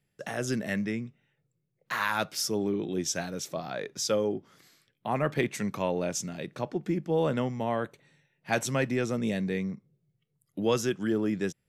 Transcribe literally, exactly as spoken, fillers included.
as an ending, absolutely satisfy. So on our patron call last night, a couple people, I know Mark, had some ideas on the ending. Was it really this